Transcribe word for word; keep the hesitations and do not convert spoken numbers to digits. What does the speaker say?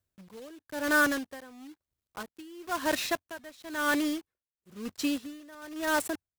Goal करणानन्तरम् अतीव हर्षप्रदर्शनानि रुचिहीनानि आसन्।